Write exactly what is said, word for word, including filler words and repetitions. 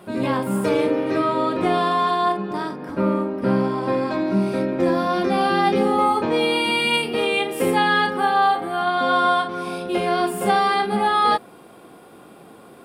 Jasenno da taková, da neljubím se koho, já jsem